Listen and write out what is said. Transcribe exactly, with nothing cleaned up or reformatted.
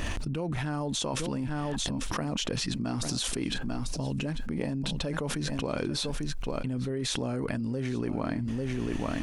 The dog howled softly and crouched at his master's feet, while Jack began to take off his clothes in a very slow and leisurely way.